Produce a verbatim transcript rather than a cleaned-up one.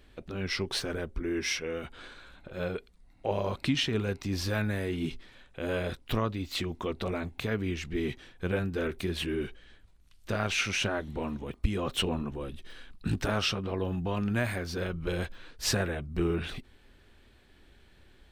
nagyon sok szereplős, a kísérleti zenei tradíciókkal talán kevésbé rendelkező társaságban, vagy piacon, vagy társadalomban nehezebb szerepből